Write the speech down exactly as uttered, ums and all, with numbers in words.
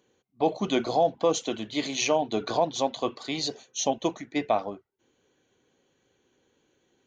Beaucoup de grands postes de dirigeants de grandes entreprises sont occupés par eux.